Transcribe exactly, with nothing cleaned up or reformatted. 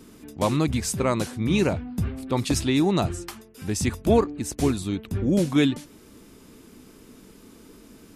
Во многих странах мира, в том числе и у нас, до сих пор используют уголь,